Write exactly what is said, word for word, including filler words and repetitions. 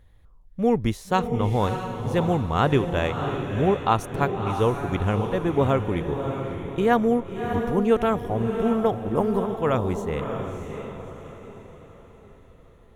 মোৰ বিশ্বাস নহয় যে মোৰ মা-দেউতাই মোৰ আস্থাক নিজৰ সুবিধাৰ মতে ব্যৱহাৰ কৰিব। এয়া মোৰ গোপনীয়তাৰ সম্পূৰ্ণ উলংঘন কৰা হৈছে।